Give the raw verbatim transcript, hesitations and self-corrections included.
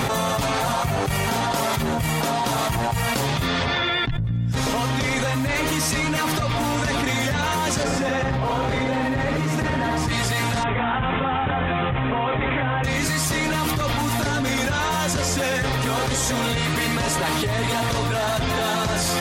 Ό,τι δεν έχεις είναι αυτό που δεν χρειάζεσαι. Ό,τι δεν έχεις δεν αξίζει να αγαπάς. Ό,τι χαρίζεις είναι αυτό που θα μοιράζεσαι. Κι ό,τι σου λείπει μες στα χέρια το κρατάς.